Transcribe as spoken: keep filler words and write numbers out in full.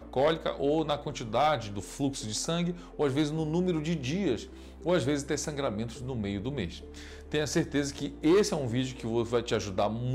cólica, ou na quantidade do fluxo de sangue, ou às vezes no número de dias, ou às vezes ter sangramentos no meio do mês. Tenha certeza que esse é um vídeo que vai te ajudar muito.